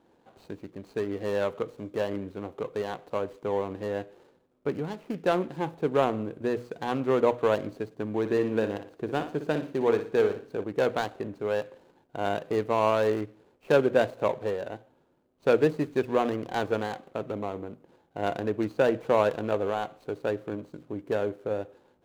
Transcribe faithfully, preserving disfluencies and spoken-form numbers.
So as you can see here, I've got some games and I've got the AppTide store on here. But you actually don't have to run this Android operating system within Linux, because that's essentially what it's doing. So we go back into it. Uh, if I show the desktop here, so this is just running as an app at the moment. Uh, and if we say try another app, so say for instance we go for